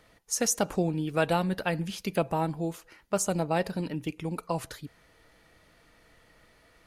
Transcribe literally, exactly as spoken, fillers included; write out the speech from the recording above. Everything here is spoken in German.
Sestaponi war damit ein wichtiger Bahnhof, was seiner weiteren Entwicklung auftrieb.